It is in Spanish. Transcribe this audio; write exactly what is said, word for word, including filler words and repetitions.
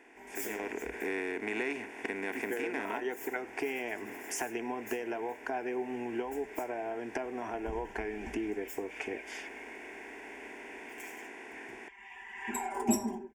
señor eh, Milei en Argentina, ¿no? Yo creo que salimos de la boca de un lobo para aventarnos a la boca de un tigre, porque